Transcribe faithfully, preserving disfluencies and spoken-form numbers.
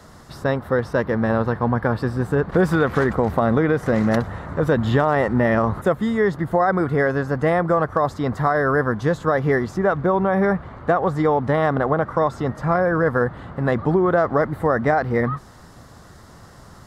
Sank for a second, man. I was like, oh my gosh, is this it? This is a pretty cool find. Look at this thing, man. It's a giant nail. So a few years before I moved here, there's a dam going across the entire river just right here. You see that building right here? That was the old dam, and it went across the entire river, and they blew it up right before I got here.